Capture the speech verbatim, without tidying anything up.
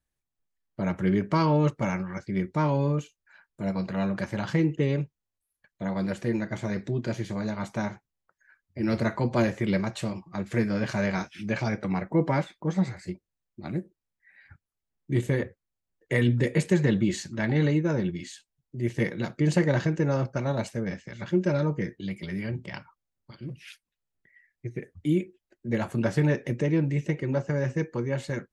Para prohibir pagos, para no recibir pagos, para controlar lo que hace la gente, para cuando esté en una casa de putas y se vaya a gastar en otra copa, decirle, macho, Alfredo, deja de, deja de tomar copas, cosas así, ¿vale? Dice, el de, este es del B I S, Daniel Eida del B I S. Dice, la, piensa que la gente no adoptará las C B D Cs, la gente hará lo que le, que le digan que haga, ¿vale? Dice, y de la Fundación Ethereum dice que una C B D C podría ser